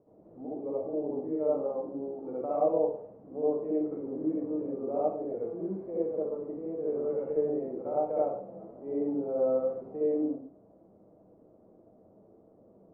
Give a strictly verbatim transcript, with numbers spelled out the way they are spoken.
lahko montira na letalo, no s tem pridobili tudi dodatne gasilske kapacitete za gašenje iz zraka in uh, s tem